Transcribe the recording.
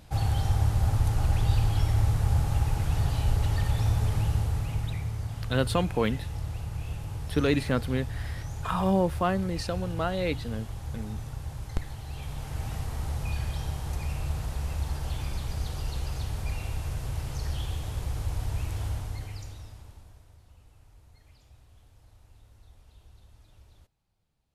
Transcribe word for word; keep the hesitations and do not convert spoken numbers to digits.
And at some point, two ladies came to me, oh, finally someone my age, and, I, and